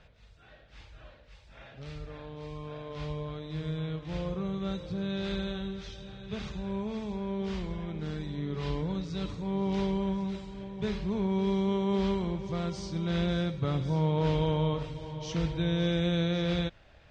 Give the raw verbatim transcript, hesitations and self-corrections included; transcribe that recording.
برای غربتش بخون ای روز خون، بگو فصل بهار شده.